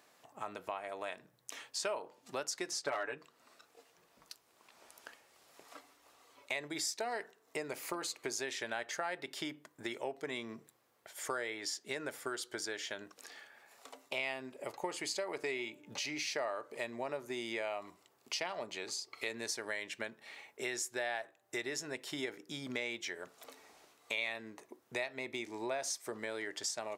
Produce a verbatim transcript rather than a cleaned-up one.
on the violin. So let's get started. And we start in the first position. I tried to keep the opening phrase in the first position. And of course we start with a G sharp, and one of the um, challenges in this arrangement is that it is in the key of E major, and that may be less familiar to some of